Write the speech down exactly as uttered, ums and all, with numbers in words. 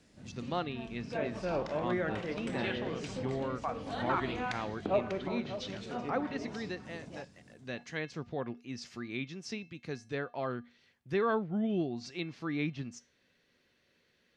The money is, okay, is so on the team that is your bargaining power oh, in free agency. I would disagree that, uh, that that transfer portal is free agency because there are there are rules in free agency.